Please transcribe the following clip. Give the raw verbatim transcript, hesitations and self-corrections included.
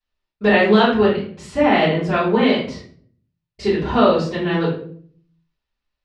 but I loved what it said, and so I went to the post and I looked